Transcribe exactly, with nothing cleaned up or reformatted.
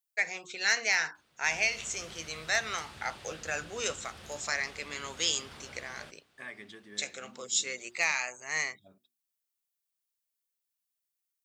Che in Finlandia, a Helsinki d'inverno, a- oltre al buio, fa- può fare anche meno venti gradi. Eh, che già Cioè che non diverso, puoi molto uscire di diverso. casa, eh. Certo.